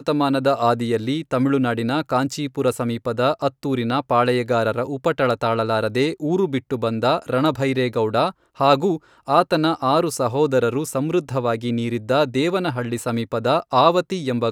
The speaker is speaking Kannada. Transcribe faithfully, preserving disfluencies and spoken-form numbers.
ಶತಮಾನದ ಆದಿಯಲ್ಲಿ, ತಮಿಳುನಾಡಿನ ಕಾಂಚೀಪುರ ಸಮೀಪದ ಅತ್ತೂರಿನ ಪಾಳೆಯಗಾರರ ಉಪಟಳ ತಾಳಲಾರದೆ ಊರು ಬಿಟ್ಟು ಬಂದ ರಣಭೈರೇಗೌಡ ಹಾಗೂ ಆತನ ಆರು ಸಹೋದರರು ಸಮೃದ್ಧವಾಗಿ ನೀರಿದ್ದ ದೇವನಹಳ್ಳಿ ಸಮೀಪದ ಆವತಿ ಎಂಬ